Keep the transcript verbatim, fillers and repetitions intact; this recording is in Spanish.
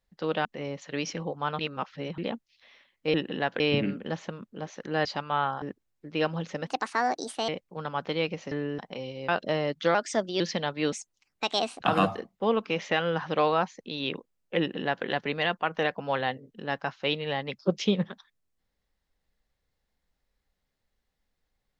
de servicios humanos y Mafre. El, la, eh, Ujú. la, sem- la se- la llama, digamos, el semestre pasado hice una materia que es el eh, eh, Drugs Abuse and Abuse. O sea, que es, habla de Ajá. todo lo que sean las drogas y el- la, la primera parte era como la, la cafeína y la nicotina.